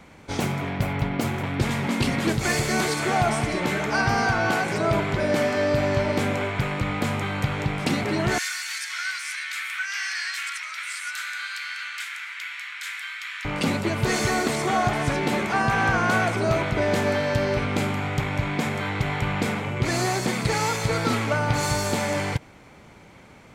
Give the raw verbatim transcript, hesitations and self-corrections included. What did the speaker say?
Keep your fingers crossed and your eyes open. Keep your eyes crossed and your friends closer. Keep your fingers crossed and your eyes open. Live a comfortable life.